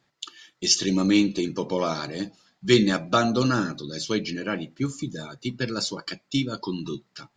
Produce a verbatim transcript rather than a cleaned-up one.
Estremamente impopolare, venne abbandonato dai suoi generali più fidati per la sua cattiva condotta.